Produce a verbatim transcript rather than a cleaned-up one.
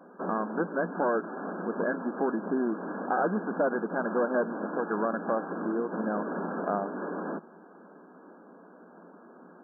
Um, this next part with the M G forty-two, I just decided to kind of go ahead and start to run across the field, you know. Um,